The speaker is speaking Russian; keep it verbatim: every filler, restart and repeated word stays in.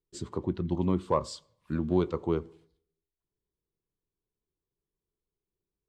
в какой-то дурной фарс. Любое такое